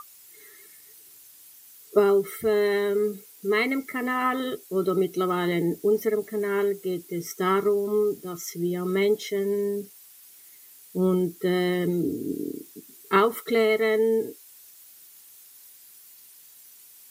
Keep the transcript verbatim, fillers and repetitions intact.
Auf ähm, meinem Kanal oder mittlerweile in unserem Kanal geht es darum, dass wir Menschen und ähm, aufklären